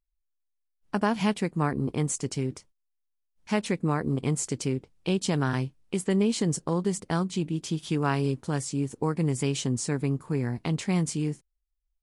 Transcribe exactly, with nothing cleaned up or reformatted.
About Hetrick Martin Institute. Hetrick Martin Institute, H M I, is the nation's oldest L G B T Q I A plus youth organization serving queer and trans youth.